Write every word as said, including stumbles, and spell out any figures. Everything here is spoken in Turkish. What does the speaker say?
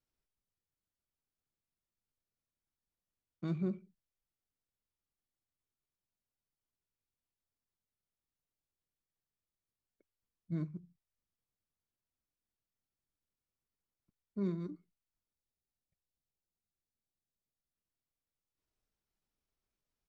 Hı hı. Hı hı. Hı hı.